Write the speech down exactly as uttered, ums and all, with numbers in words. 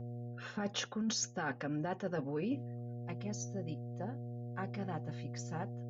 Faig constar que amb data d'avui aquest edicte ha quedat afixat